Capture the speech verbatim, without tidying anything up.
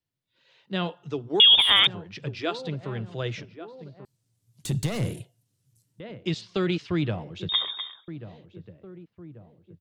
Now, the world average, adjusting for inflation, today is thirty-three dollars a day.